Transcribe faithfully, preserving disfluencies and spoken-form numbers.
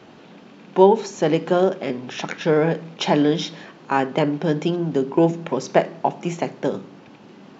both cyclical and structural challenges are dampening the growth prospects of this sector